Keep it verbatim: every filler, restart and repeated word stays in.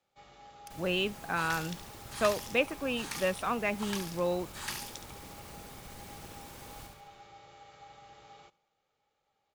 Waves. Um, so basically, the song that he wrote.